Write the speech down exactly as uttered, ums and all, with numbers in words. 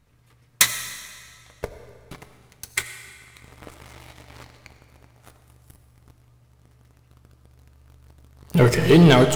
Okay, now